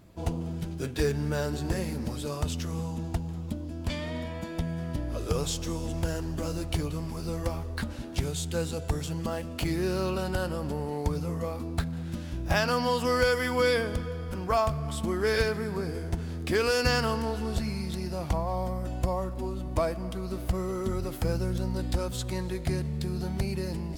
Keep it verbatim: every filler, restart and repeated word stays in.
The dead man's name was Ostro. Ostro's man brother killed him with a rock, just as a person might kill an animal with a rock. Animals were everywhere and rocks were everywhere. Killing animals was easy, the hard part was biting through the fur, the feathers and the tough skin to get to the meat inside.